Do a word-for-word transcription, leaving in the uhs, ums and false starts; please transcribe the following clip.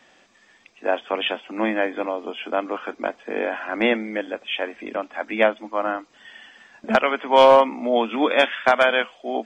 که در سال شصت و نه این عزیزان آزاد شدن رو خدمت همه ملت شریف ایران تبریک عرض میکنم. در رابطه با موضوع خبر خوب